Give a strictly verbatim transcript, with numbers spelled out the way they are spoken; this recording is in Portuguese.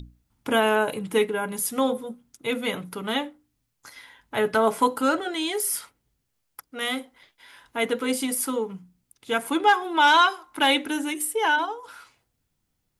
para integrar nesse novo evento, né? Aí eu tava focando nisso, né? Aí depois disso, já fui me arrumar para ir presencial.